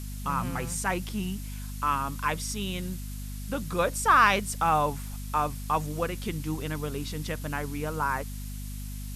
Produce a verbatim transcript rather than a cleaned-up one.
um, mm-hmm. my psyche. Um, I've seen the good sides of, of, of what it can do in a relationship, and I realized